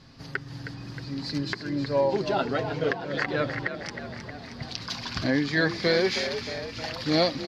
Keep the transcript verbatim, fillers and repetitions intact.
You see the screens all. Oh, John, right in the middle. Yep. There's your fish. Yep.